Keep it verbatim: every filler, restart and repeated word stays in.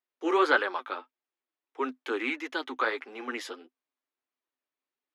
पुरो जालें म्हाका, पूण तरीय दितां तुका एक निमणी संद.